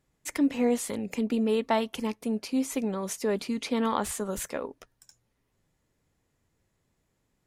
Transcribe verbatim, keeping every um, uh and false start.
This comparison can be made by connecting two signals to a two-channel oscilloscope.